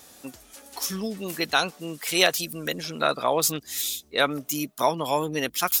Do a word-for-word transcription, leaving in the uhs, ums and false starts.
klugen, Gedanken, kreativen Menschen da draußen, ähm, die brauchen doch auch irgendwie eine Plattform,